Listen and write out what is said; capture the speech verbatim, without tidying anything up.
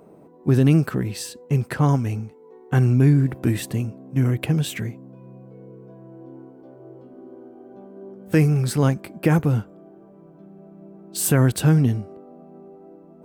with an increase in calming and mood-boosting neurochemistry. Things like GABA, serotonin,